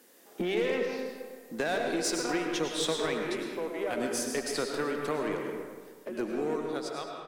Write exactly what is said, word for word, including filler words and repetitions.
Yes. That is a breach of sovereignty, and it's extraterritorial. The war has up.